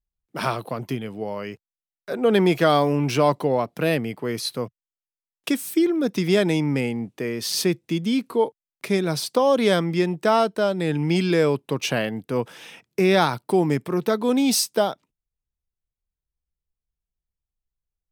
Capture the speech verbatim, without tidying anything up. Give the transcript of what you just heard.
Ah, quanti ne vuoi. Eh, Non è mica un gioco a premi questo. Che film ti viene in mente se ti dico che la storia è ambientata nel milleottocento e ha come protagonista